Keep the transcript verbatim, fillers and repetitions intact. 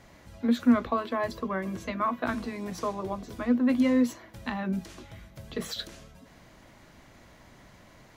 I'm just going to apologise for wearing the same outfit. I'm doing this all at once as my other videos. Um, just